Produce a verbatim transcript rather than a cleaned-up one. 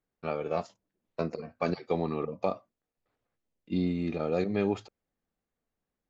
la verdad, tanto en España como en Europa. Y la verdad que me gusta.